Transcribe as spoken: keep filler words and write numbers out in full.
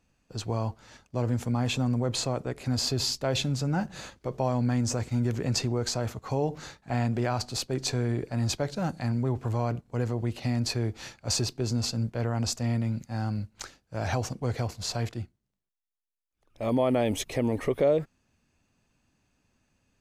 as well. A lot of information on the website that can assist stations in that, but by all means they can give N T WorkSafe a call and be asked to speak to an inspector, and we will provide whatever we can to assist business in better understanding um, uh, health, work health and safety. Uh, my name's Cameron Crooko.